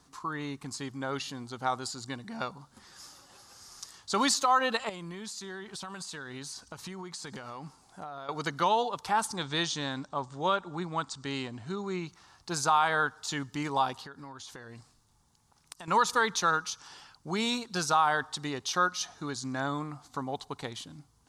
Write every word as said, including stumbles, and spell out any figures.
preconceived notions of how this is going to go. So we started a new series, sermon series a few weeks ago uh, with a goal of casting a vision of what we want to be and who we desire to be like here at Norris Ferry. At Norris Ferry Church, we desire to be a church who is known for multiplication.